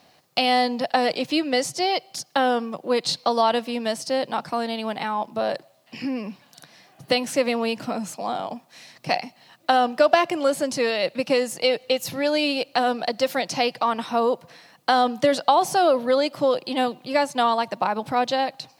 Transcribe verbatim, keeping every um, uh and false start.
And uh, if you missed it, um, which a lot of you missed it, not calling anyone out, but Thanksgiving week was slow. Okay. Um, go back and listen to it because it, it's really um, a different take on hope. Um, there's also a really cool, you know, you guys know I like the Bible Project.